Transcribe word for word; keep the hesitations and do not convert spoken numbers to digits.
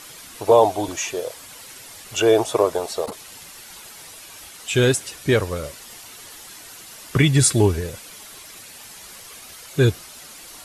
Вам будущее. Джеймс Робинсон. Часть первая. Предисловие. Это